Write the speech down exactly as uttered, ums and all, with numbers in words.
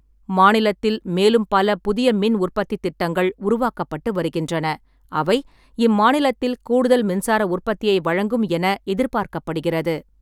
மாநிலத்தில் மேலும் பல புதிய மின் உற்பத்தித் திட்டங்கள் உருவாக்கப்பட்டு வருகின்றன, அவை இம்மாநிலத்தில் கூடுதல் மின்சார உற்பத்தியை வழங்கும் என எதிர்பார்க்கப்படுகிறது.